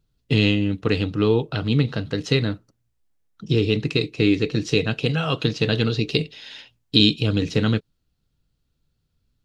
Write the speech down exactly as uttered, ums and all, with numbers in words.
Eh, por ejemplo, a mí me encanta el Sena y hay gente que, que dice que el Sena, que no, que el Sena yo no sé qué, y, y a mí el Sena me